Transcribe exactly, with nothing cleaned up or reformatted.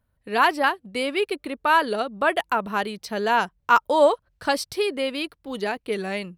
राजा देवीक कृपा लऽ बड्ड आभारी छलाह आ ओ षष्ठी देवीक पूजा कयलनि।